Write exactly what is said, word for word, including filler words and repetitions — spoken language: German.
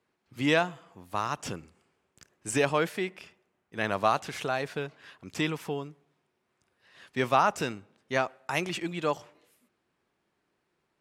Wir warten sehr häufig in einer Warteschleife am Telefon. Wir warten ja eigentlich irgendwie doch